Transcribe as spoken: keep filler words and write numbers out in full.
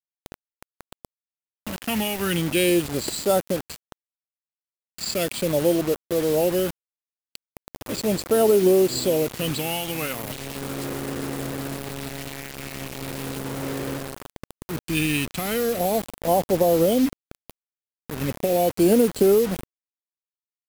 I'm going to come over and engage the second section a little bit further over. This one's fairly loose, so it comes all the way off. With the tire off, off of our rim, we're going to pull out the inner tube